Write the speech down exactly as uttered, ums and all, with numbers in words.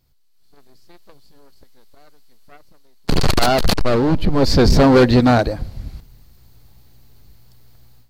Solicito ao senhor secretário que faça a leitura da ata da última sessão ordinária.